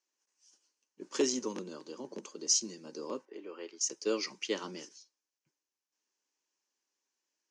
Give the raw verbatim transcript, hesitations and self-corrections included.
Le président d'honneur des Rencontres des cinémas d'Europe est le réalisateur Jean-Pierre Améry.